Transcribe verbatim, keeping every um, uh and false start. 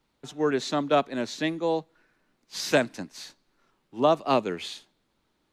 God's word is summed up in a single sentence. Love others